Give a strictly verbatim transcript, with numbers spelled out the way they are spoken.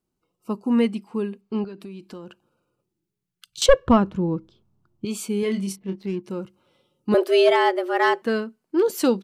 făcu medicul îngăduitor. Ce patru ochi? Zise el disprețuitor. Mântuirea adevărată nu se